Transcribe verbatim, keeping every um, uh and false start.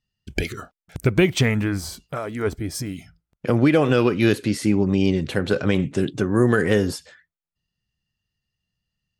is bigger. The big change is uh, U S B C. And we don't know what U S B C will mean in terms of, I mean, the, the rumor is